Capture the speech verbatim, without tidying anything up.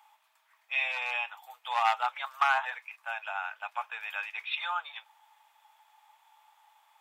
eh, junto a Damián Mahler, que está en la, la parte de la dirección, y